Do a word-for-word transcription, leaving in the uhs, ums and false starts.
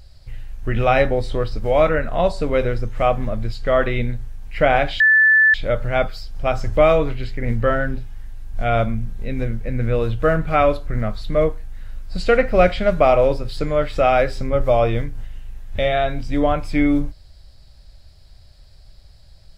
reliable source of water, and also where there's the problem of discarding trash, uh, perhaps plastic bottles are just getting burned um, in the in the village burn piles, putting off smoke. So start a collection of bottles of similar size, similar volume, and you want to